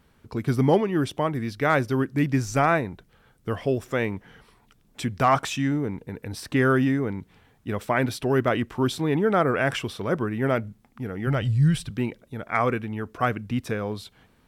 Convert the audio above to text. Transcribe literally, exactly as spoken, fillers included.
Because the moment you respond to these guys, they, were, they designed their whole thing to dox you and, and, and scare you and, you know, find a story about you personally. And you're not an actual celebrity. You're not, you know, you're not used to being, you know, outed in your private details.